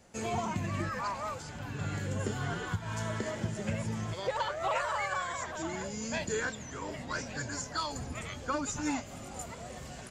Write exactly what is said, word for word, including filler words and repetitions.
Steve, Dad, go, my goodness, go! Go, Steve!